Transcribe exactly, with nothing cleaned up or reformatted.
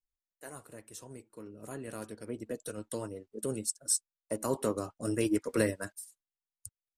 Tänak rääkis hommikul Ralliraadioga veidi pettunud toonil ja tunnistas, et autoga on veidi probleeme.